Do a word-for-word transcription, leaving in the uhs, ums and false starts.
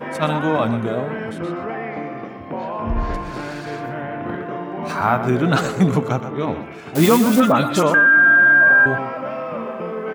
사는 거 아닌가요? 다들은 아닌 것 같고요. 이런 분들 많죠.